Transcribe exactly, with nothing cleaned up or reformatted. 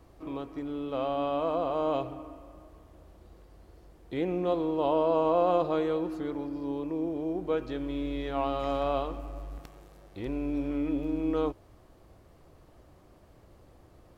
إن الله يغفر الذنوب جميعا إنه